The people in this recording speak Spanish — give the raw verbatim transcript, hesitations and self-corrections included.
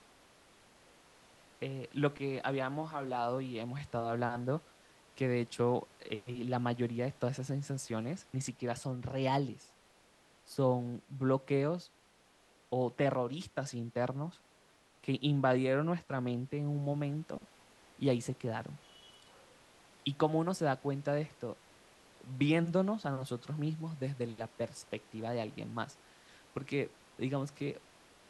Eh, lo que habíamos hablado y hemos estado hablando, que de hecho eh, la mayoría de todas esas sensaciones ni siquiera son reales, son bloqueos o terroristas internos que invadieron nuestra mente en un momento y ahí se quedaron. ¿Y cómo uno se da cuenta de esto? Viéndonos a nosotros mismos desde la perspectiva de alguien más. Porque digamos que